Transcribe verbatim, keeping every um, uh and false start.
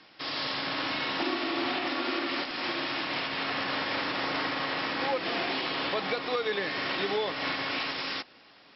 Вот, подготовили его